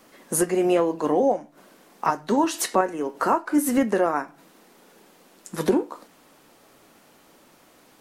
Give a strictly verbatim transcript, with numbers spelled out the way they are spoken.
Загремел гром, а дождь полил, как из ведра. Вдруг